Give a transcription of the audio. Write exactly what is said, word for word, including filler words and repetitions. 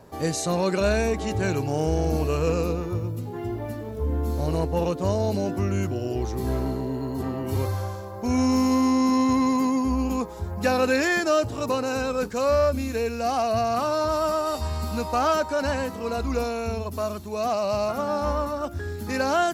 et sans regret quitter le monde en emportant mon plus beau jour pour garder notre bonheur comme il est là, ne pas connaître la douleur par toi et la